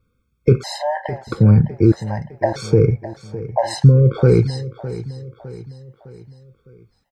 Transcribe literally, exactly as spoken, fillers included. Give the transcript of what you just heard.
Its point is say, a small place.